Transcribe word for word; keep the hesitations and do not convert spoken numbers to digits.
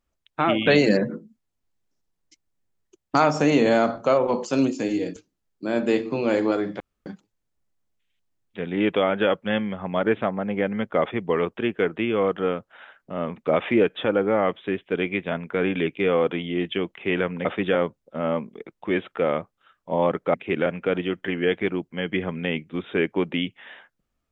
हाँ सही कि है। हाँ सही है, आपका ऑप्शन भी सही है। मैं देखूंगा एक बार। चलिए, तो आज आपने हमारे सामान्य ज्ञान में काफी बढ़ोतरी कर दी। और अ, काफी अच्छा लगा आपसे इस तरह की जानकारी लेके। और ये जो खेल हमने काफी जा क्विज का और का खेल जानकारी जो ट्रिविया के रूप में भी हमने एक दूसरे को दी।